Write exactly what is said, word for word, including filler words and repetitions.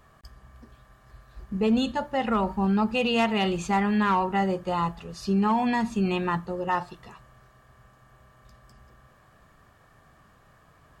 Benito Perojo no quería realizar una obra de teatro, sino una cinematográfica.